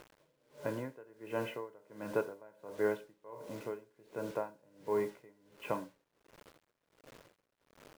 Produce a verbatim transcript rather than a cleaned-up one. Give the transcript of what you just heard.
A new television show documented the lives of various people, including Kirsten Tan and Boey Kim Cheng.